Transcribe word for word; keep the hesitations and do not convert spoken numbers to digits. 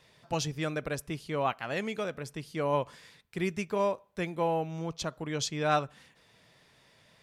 posición de prestigio académico, de prestigio crítico. Tengo mucha curiosidad